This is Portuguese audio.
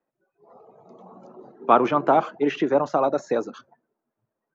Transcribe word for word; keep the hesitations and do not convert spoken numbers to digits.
Para o jantar, eles tiveram salada Cesar.